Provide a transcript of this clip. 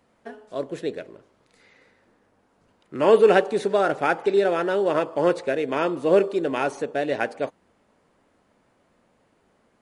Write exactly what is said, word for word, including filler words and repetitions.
और कुछ नहीं करना। नौ जुल्हज की सुबह अरफात के लिए रवाना हूं। वहां पहुंचकर इमाम जोहर की नमाज से पहले हज का